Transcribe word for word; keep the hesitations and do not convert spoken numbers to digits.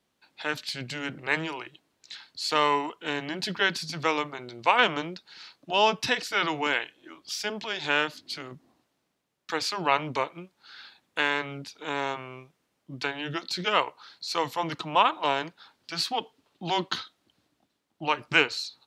have to do it manually. So an integrated development environment, well, it takes that away. You simply have to press a run button, and um, then you're good to go. So from the command line, this would look like this.